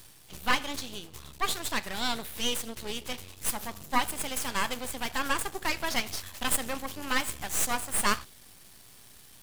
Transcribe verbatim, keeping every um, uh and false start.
Vai Grande Rio. Posta no Instagram, no Face, no Twitter, que sua foto pode ser selecionada e você vai estar na Sapucaí com a gente. Para saber um pouquinho mais, é só acessar